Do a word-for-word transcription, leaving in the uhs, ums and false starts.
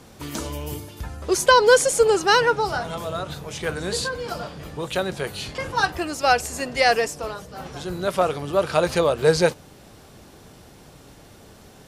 Ustam nasılsınız? Merhabalar. Merhabalar, hoş geldiniz. Sizi tanıyalım. Volkan İpek. Ne farkınız var sizin diğer restoranlardan? Bizim ne farkımız var? Kalite var, lezzet.